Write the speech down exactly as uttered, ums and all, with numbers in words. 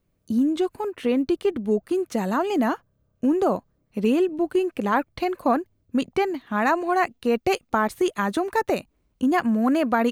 ᱤᱧ ᱡᱚᱠᱷᱚᱱ train ticket booking ᱪᱟᱞᱟᱣ ᱞᱮᱱᱟ ᱩᱱᱫᱚ ᱨᱮᱞ ᱵᱩᱠᱤᱝ ᱠᱞᱟᱨᱠ ᱴᱷᱮᱱ ᱠᱷᱚᱱ ᱢᱤᱫᱴᱟᱝ ᱦᱟᱲᱟᱢ ᱦᱚᱲᱟᱜ ᱠᱮᱴᱮᱡ ᱯᱟᱹᱨᱥᱤ ᱟᱸᱡᱚᱢ ᱠᱟᱛᱮ ᱤᱧᱟᱹᱜ ᱢᱚᱱᱮ ᱵᱟᱹᱲᱤᱡ